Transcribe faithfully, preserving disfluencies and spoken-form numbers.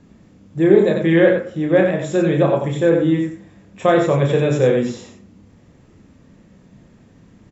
During that period he went absent without official leave thrice from National Service.